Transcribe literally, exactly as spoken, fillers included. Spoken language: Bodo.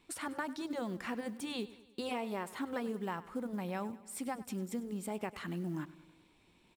सानना गिनो ओंखारो दि ए आइ आ सामलायोब्ला फोरोंनायाव सिगांथिं जोंनि जायगा थानाय नङा।